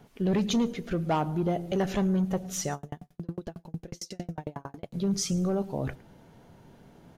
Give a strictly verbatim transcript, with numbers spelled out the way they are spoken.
L'origine più probabile è la frammentazione, dovuta a compressione mareale di un singolo corpo.